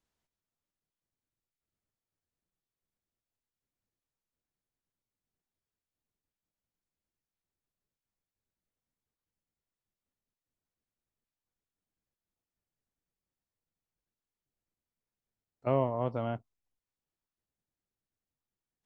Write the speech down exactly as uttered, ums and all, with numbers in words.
اه اه تمام.